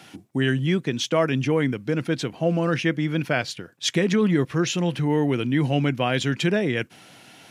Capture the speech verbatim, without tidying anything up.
where you can start enjoying the benefits of homeownership even faster. Schedule your personal tour with a new home advisor today at